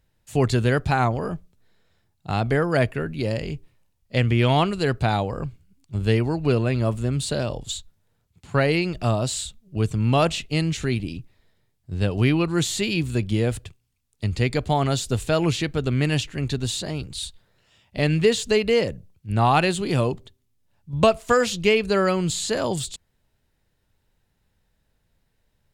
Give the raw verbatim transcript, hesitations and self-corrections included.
For to their power I bear record, yea, and beyond their power they were willing of themselves, praying us with much entreaty that we would receive the gift and take upon us the fellowship of the ministering to the saints. And this they did, not as we hoped, but first gave their own selves